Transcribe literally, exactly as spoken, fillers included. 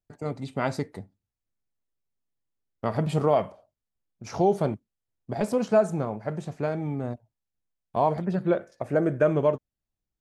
ما تجيش معايا سكه. ما بحبش الرعب. مش خوفا، بحس ملوش لازمه، وما بحبش افلام. اه ما بحبش افلام افلام الدم برضه.